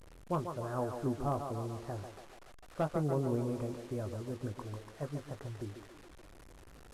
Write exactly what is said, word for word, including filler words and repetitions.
Once an owl flew past the winged house, flapping one wing against the other rhythmically at every second beat.